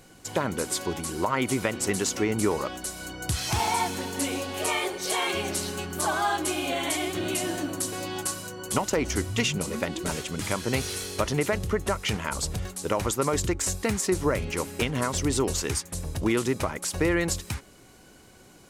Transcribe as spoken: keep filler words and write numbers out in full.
Standards for the live events industry in Europe. Everything can change for me and you. Not a traditional event management company, but an event production house that offers the most extensive range of in-house resources, wielded by experienced